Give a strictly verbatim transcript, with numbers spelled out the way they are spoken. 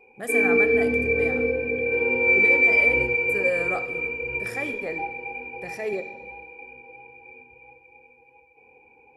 مثلا عملنا اجتماع، فلانة قالت آه، رأي. تخيل تخيل